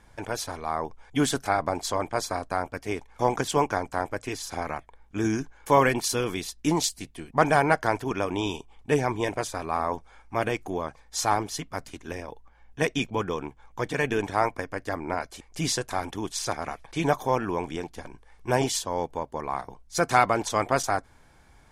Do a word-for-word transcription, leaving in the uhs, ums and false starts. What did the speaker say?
เป็นภาษาลาวอยู่สถาบันสอนภาษาต่างประเทศของกระทรวงการต่างประเทศสหรัฐหรือ Foreign Service Institute บรรดานักการทูตเหล่านี้ได้ทำเรียนภาษาลาวมาได้กว่าสามสิบอาทิตย์แล้วและอีกบ่ดนก็จะได้เดินทางไปประจำหน้าที่ที่สถานทูตสหรัฐที่นครหลวงเวียงจันทน์ในสปป.ลาวสถาบันสอนภาษา